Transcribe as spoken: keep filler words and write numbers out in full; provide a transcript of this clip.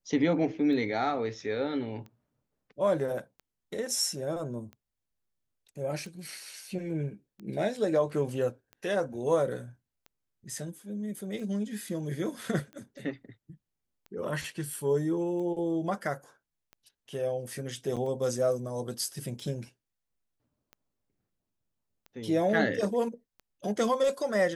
Você viu algum filme legal esse ano? Olha, esse ano, eu acho que o filme mais legal que eu vi até agora, esse ano foi, meio- foi meio ruim de filme, viu? Eu acho que foi o Macaco, que é um filme de terror baseado na obra de Stephen King, que Sim. é um Cara, terror, é um terror meio comédia.